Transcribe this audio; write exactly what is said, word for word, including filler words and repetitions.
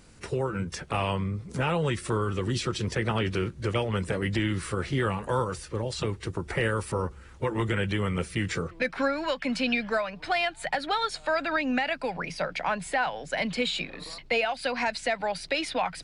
important, um, not only for the research and technology de development that we do for here on Earth, but also to prepare for what we're going to do in the future. The crew will continue growing plants as well as furthering medical research on cells and tissues. They also have several spacewalks